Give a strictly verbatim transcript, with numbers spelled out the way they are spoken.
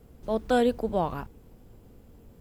โปสเตอร์ที่กูบอกอะ